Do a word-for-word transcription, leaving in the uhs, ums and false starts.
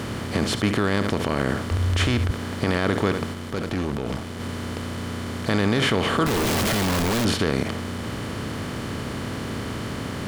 and speaker amplifier, cheap, inadequate, but doable. An initial hurdle came on Wednesday.